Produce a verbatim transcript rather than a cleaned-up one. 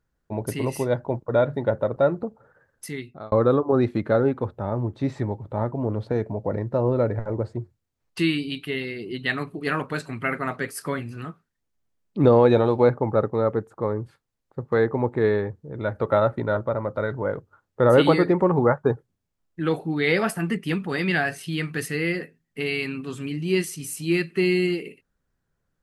como que tú Sí, lo sí, podías comprar sin gastar tanto. sí. Ahora lo modificaron y costaba muchísimo, costaba como, no sé, como cuarenta dólares, algo así. Sí, y que ya no, ya no lo puedes comprar con Apex Coins, ¿no? No, ya no lo puedes comprar con Apex Coins. Eso fue como que la estocada final para matar el juego. Pero a ver, Sí, ¿cuánto tiempo lo jugaste? lo jugué bastante tiempo, eh. Mira, sí, empecé en dos mil diecisiete,